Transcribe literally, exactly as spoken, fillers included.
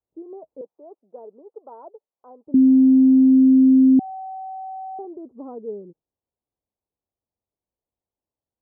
कि मैं एतेक गर्मीक बाद अंत दिस भ गेल।